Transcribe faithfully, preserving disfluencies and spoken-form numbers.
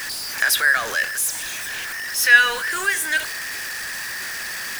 That's where it all lives. So, who is Nicole?